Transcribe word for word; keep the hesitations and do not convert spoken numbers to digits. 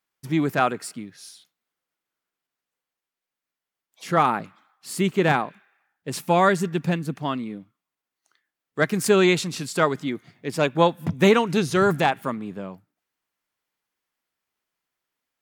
to be without excuse. Try, seek it out as far as it depends upon you. Reconciliation should start with you. It's like, well, they don't deserve that from me, though.